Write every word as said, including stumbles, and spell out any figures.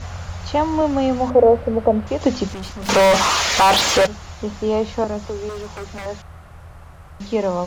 Чем мы моему хорошему конфету типично про Парсер, если я еще раз увижу хоть на Кирова.